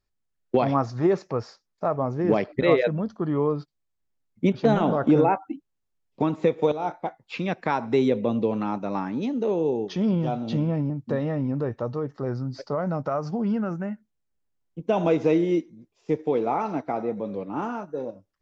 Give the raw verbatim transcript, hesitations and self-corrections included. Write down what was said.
Uai. Umas vespas, sabe? Umas vespas. Uai, eu achei muito curioso. Então, muito e lá, quando você foi lá, tinha cadeia abandonada lá ainda? Ou tinha, não... tinha ainda, tem ainda. Tá doido que eles não destroem, não. Tá as ruínas, né? Então, mas aí você foi lá na cadeia abandonada?